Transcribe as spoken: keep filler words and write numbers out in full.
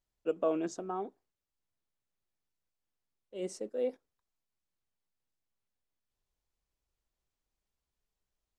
the bonus amount, basically.